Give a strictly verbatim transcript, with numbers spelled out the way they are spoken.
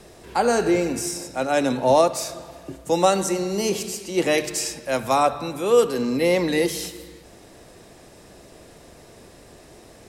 Allerdings an einem Ort, wo man sie nicht direkt erwarten würde, nämlich